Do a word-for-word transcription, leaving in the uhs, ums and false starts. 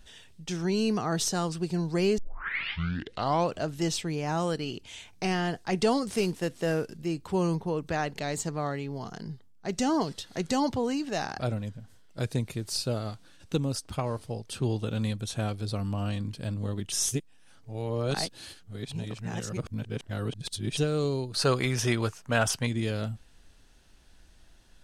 dream ourselves, we can raise out of this reality. And I don't think that the, the quote unquote bad guys have already won. I don't. I don't believe that. I don't either. I think it's uh, the most powerful tool that any of us have is our mind, and where we just see. I, so so easy with mass media.